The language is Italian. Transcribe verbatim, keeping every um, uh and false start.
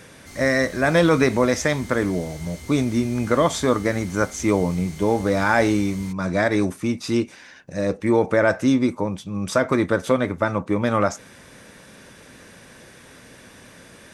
Eh, l'anello debole è sempre l'uomo, quindi in grosse organizzazioni dove hai magari uffici eh, più operativi con un sacco di persone che fanno più o meno la